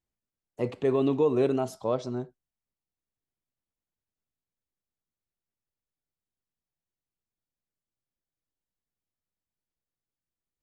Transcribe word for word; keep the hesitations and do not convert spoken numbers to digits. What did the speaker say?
É que pegou no goleiro, nas costas, né?